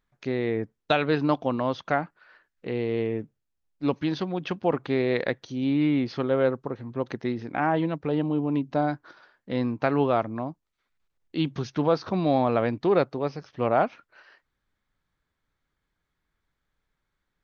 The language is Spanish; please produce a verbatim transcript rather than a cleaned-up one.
que tal vez no conozca. Eh, lo pienso mucho porque aquí suele ver, por ejemplo, que te dicen, ah, hay una playa muy bonita en tal lugar, ¿no? Y pues tú vas como a la aventura, tú vas a explorar.